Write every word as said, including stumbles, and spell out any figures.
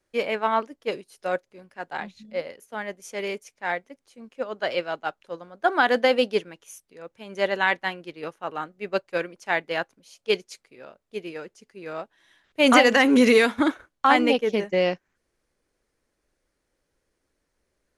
Bir ev aldık ya üç dört gün Hı kadar. hı. Ee, sonra dışarıya çıkardık. Çünkü o da eve adapte olamadı ama arada eve girmek istiyor. Pencerelerden giriyor falan. Bir bakıyorum içeride yatmış. Geri çıkıyor. Giriyor, çıkıyor. An Pencereden giriyor. Anne anne kedi. kedi.